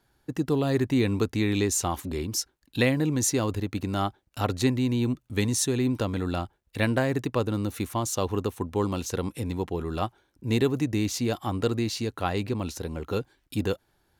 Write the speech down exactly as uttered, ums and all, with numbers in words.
ആയിരത്തി തൊള്ളായിരത്തി എൺപത്തിയേഴിലെ SAFF games, Lionel Messi അവതരിപ്പിക്കുന്ന അർജന്റീനയും വെനിസ്വേലയും തമ്മിലുള്ള രണ്ടായിരത്തി പതിനൊന്ന് ഫിഫ സൗഹൃദ ഫുട്ബോൾ മത്സരം എന്നിവ പോലുള്ള നിരവധി ദേശീയ, അന്തർദേശീയ കായിക മത്സരങ്ങൾക്ക് ഇത്